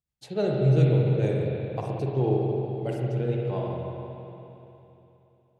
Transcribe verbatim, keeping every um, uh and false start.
최근에 본 적이 없는데, 아, 갑자기 또 말씀 들으니까